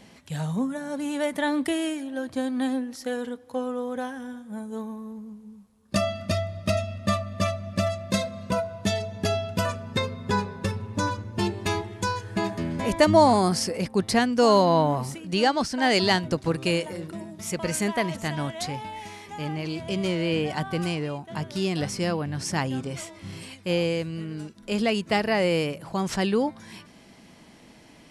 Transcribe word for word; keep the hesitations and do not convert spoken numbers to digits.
que ahora vive tranquilo ya en el Cerro Colorado. Estamos escuchando, digamos, un adelanto porque se presentan esta noche en el N D Ateneo, aquí en la ciudad de Buenos Aires. Eh, es la guitarra de Juan Falú.